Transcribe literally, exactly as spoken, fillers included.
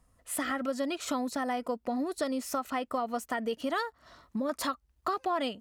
सार्वजनिक शौचालयको पहुँच अनि सफाइको अवस्था देखेर म छक्क परेँ।